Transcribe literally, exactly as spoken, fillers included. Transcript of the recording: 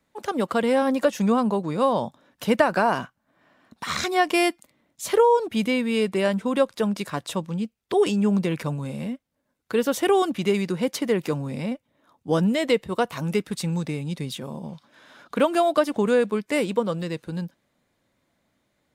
탐 역할을 해야 하니까 중요한 거고요. 게다가 만약에 새로운 비대위에 대한 효력정지 가처분이 또 인용될 경우에, 그래서 새로운 비대위도 해체될 경우에 원내대표가 당대표 직무대행이 되죠. 그런 경우까지 고려해 볼 때 이번 원내대표는